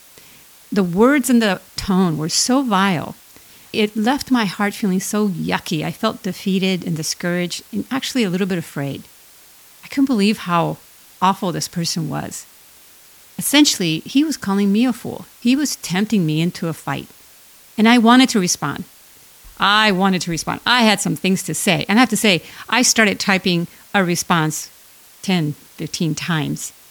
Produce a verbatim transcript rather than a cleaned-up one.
The words and the tone were so vile. It left my heart feeling so yucky. I felt defeated and discouraged and actually a little bit afraid. I couldn't believe how awful this person was. Essentially, he was calling me a fool. He was tempting me into a fight. And I wanted to respond. I wanted to respond. I had some things to say. And I have to say, I started typing a response ten, fifteen times.